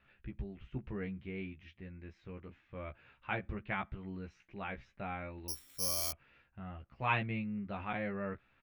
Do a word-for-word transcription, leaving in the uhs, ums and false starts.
people super engaged in this sort of uh, hyper capitalist lifestyle of uh, uh, climbing the hierarchy